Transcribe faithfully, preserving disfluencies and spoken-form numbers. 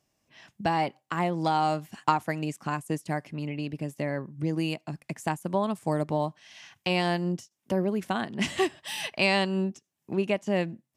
But I love offering these classes to our community because they're really accessible and affordable, and they're really fun. And we get to